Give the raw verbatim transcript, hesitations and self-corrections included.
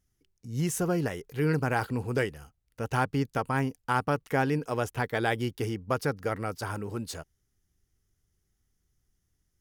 यी सबैलाई ऋणमा राख्नु हुँदैन, तथापि, तपाईँ आपतकालीन अवस्थाका लागि केही बचत गर्न चाहनुहुन्छ।